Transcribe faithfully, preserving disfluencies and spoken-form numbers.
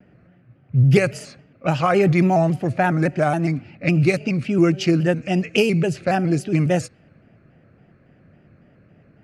gets a higher demand for family planning and getting fewer children enables families to invest.